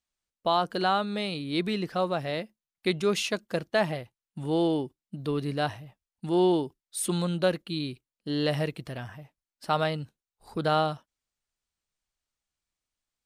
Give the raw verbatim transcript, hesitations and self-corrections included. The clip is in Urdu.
پاک کلام میں یہ بھی لکھا ہوا ہے کہ جو شک کرتا ہے وہ دو دلا ہے، وہ سمندر کی لہر کی طرح ہے۔ سامعین، خدا